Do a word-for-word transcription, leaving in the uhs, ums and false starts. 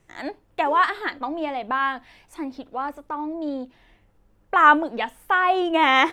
แกว่าอาหารต้องมีอะไรบ้างฉันคิดว่าจะต้องมีปลาหมึกยัดไส้ไง